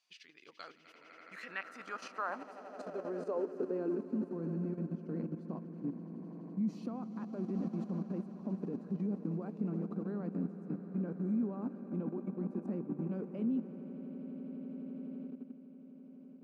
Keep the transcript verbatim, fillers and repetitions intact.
industry that you're going for. You connected your strength to the results that they are looking for in the new industry, and you start to you show up at those interviews from a place of confidence because you have been working on your career identity. You know who you are, you know what you bring to the table, you know any